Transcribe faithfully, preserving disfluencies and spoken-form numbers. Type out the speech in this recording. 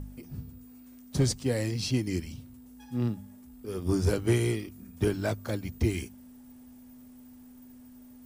tout ce qui est ingénierie. Mm. Vous avez de la qualité